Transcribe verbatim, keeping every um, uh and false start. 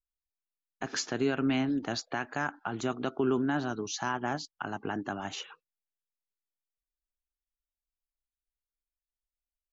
Exteriorment destaca el joc de columnes adossades a la planta baixa.